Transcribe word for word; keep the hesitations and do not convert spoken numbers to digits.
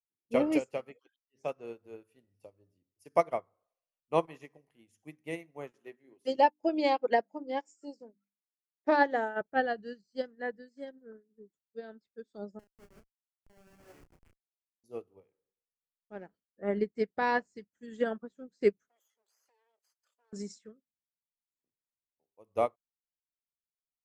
Tu Oui, as tu oui, as tu avais critiqué ça de de film, tu avais dit. C'est pas grave. Non, mais j'ai compris. Squid Game, ouais, je l'ai vu mais aussi. la première la première saison, pas la pas la deuxième. La deuxième, heu, je l'ai trouvée un petit peu sans in Épisode, ouais. voilà. Elle était pas c'est plus j'ai l'impression que c'est plus une transition. Oh, d'ac